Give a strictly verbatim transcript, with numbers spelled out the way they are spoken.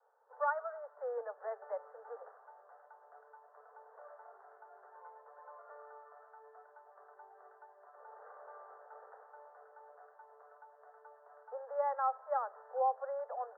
Primary sale of residential units. India and ASEAN cooperate on